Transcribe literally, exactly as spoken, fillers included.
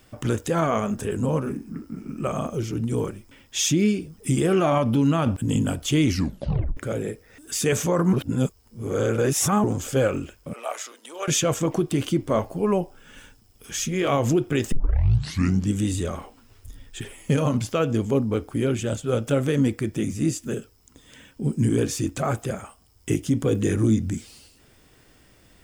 Plătea antrenor la juniori și el a adunat din acei jucători care se formă un fel la juniori și a făcut echipa acolo și a avut prieteni în divizia. Și eu am stat de vorbă cu el și am spus, atâta vreme cât există universitatea, echipă de rugby,